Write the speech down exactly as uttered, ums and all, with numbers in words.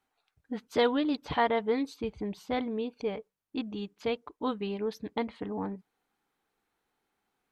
D ttawil yettḥaraben si temsalmit i d-yettak uvirus n anflwanza.